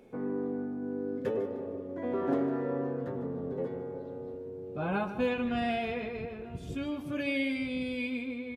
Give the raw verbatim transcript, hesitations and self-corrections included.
para hacerme sufrir.